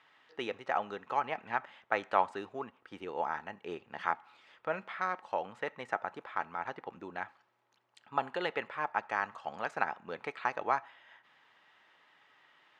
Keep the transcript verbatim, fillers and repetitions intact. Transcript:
เตรียมที่จะเอาเงินก้อนนี้นะครับไปจองซื้อหุ้น พี ที โอ อาร์ นั่นเองนะครับเพราะฉะนั้นภาพของเซตในสัปดาห์ที่ผ่านมาเท่าที่ผมดูนะมันก็เลยเป็นภาพอาการของลักษณะเหมือนคล้ายๆกับว่า